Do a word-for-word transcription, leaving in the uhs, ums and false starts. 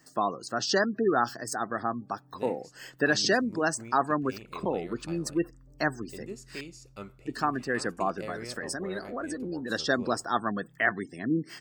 follows. Vashem birach es Avraham bakol. That Hashem blessed Avram with kol, which means with everything. In this case, the commentaries are bothered by this phrase. I mean, what does it mean that Hashem blessed Avram with everything? I mean,